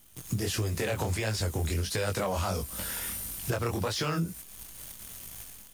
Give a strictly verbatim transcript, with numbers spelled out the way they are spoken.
de su entera confianza, con quien usted ha trabajado. La preocupación